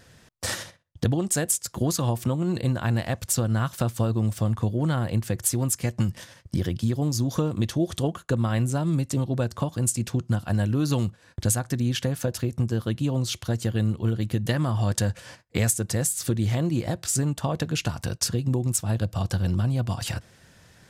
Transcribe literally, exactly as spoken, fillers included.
Der Bund setzt große Hoffnungen in eine App zur Nachverfolgung von Corona-Infektionsketten. Die Regierung suche mit Hochdruck gemeinsam mit dem Robert-Koch-Institut nach einer Lösung. Das sagte die stellvertretende Regierungssprecherin Ulrike Demmer heute. Erste Tests für die Handy-App sind heute gestartet. Regenbogen zwei Reporterin Manja Borchert.